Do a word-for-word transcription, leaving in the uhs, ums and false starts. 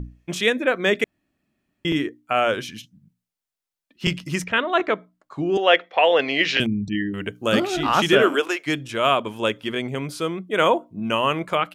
And she ended up making he uh she, he he's kind of like a cool like Polynesian dude. Like oh, she awesome. she did a really good job of like giving him some, you know, non-Caucasian